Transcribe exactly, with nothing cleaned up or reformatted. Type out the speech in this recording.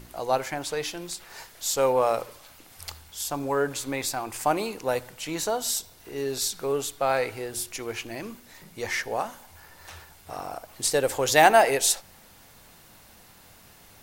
a lot of translations. So uh, some words may sound funny, like Jesus is goes by his Jewish name, Yeshua. Uh, instead of Hosanna, it's